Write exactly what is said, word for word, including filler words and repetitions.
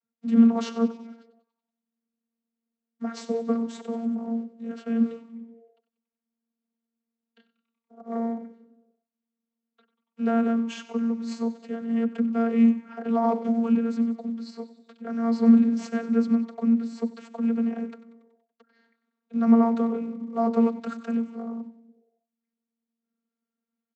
немножко на особую сторону движения. لا لا مش كله بالظبط، يعني هي بتبقى ايه العظم هو اللي لازم يكون بالظبط، يعني عظام الإنسان لازم تكون بالظبط في كل بني آدم، إنما العضل العضلات تختلف